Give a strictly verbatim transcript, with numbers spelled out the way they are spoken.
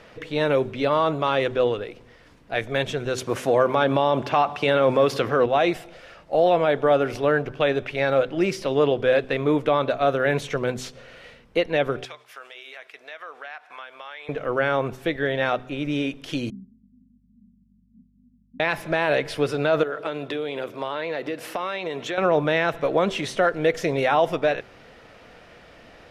Piano beyond my ability. I've mentioned this before. My mom taught piano most of her life. All of my brothers learned to play the piano at least a little bit. They moved on to other instruments. It never took for me. I could never wrap my mind around figuring out eighty-eight keys. Mathematics was another undoing of mine. I did fine in general math, but once you start mixing the alphabet,